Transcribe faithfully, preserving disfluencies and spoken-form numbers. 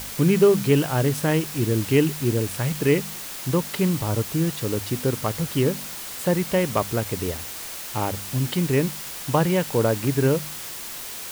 ᱩᱱᱤ ᱫᱚ ᱜᱮᱞ ᱟᱨᱮᱥᱟᱭ ᱤᱨᱟᱹᱞᱜᱮᱞ ᱤᱨᱟᱹᱞ ᱥᱟᱹᱦᱤᱛ ᱨᱮ ᱫᱚᱠᱠᱷᱤᱱ ᱵᱷᱟᱨᱚᱛᱤᱭᱚ ᱪᱚᱞᱚᱛᱪᱤᱛᱟᱹᱨ ᱯᱟᱴᱷᱚᱠᱤᱭᱟᱹ ᱥᱚᱨᱤᱛᱟᱭ ᱵᱟᱯᱞᱟ ᱠᱮᱫᱮᱭᱟ ᱟᱨ ᱩᱱᱠᱤᱱ ᱨᱮᱱ ᱵᱟᱨᱭᱟ ᱠᱚᱲᱟ ᱜᱤᱫᱽᱨᱟᱹ